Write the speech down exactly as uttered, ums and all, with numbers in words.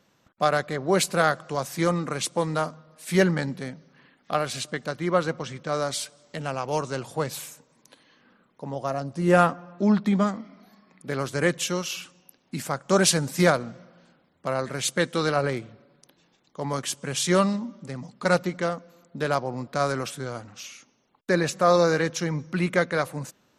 para que vuestra actuación responda fielmente a las expectativas depositadas en la labor del juez, como garantía última de los derechos y factor esencial para el respeto de la ley, como expresión democrática de la voluntad de los ciudadanos. El Estado de Derecho implica que la función